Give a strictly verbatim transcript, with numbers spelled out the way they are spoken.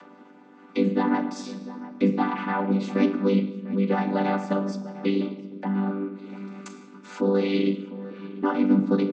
Is that, is that how we shrink? We, we don't let ourselves be um, fully, not even fully